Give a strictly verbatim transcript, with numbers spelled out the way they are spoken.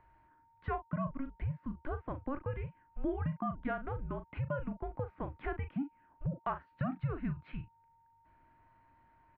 ଚକ୍ରବୃଦ୍ଧି ସୁଧ ସମ୍ପର୍କରେ ମୌଳିକ ଜ୍ଞାନ ନଥିବା ଲୋକଙ୍କ ସଂଖ୍ୟା ଦେଖି ମୁଁ ଆଶ୍ଚର୍ଯ୍ୟ ହେଉଛି।